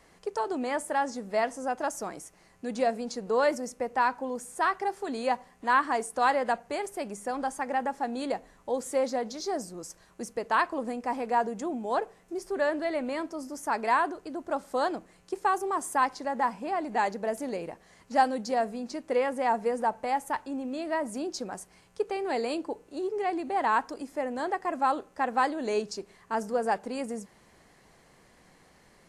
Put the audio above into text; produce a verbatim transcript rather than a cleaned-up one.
que todo mês traz diversas atrações. No dia vinte e dois, o espetáculo Sacra Folia narra a história da perseguição da Sagrada Família, ou seja, de Jesus. O espetáculo vem carregado de humor, misturando elementos do sagrado e do profano, que faz uma sátira da realidade brasileira. Já no dia vinte e três é a vez da peça Inimigas Íntimas, que tem no elenco Ingra Liberato e Fernanda Carvalho, Carvalho Leite. As duas atrizes